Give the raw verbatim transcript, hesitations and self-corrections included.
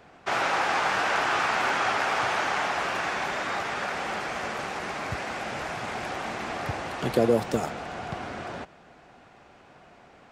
Un quart d'heure tard.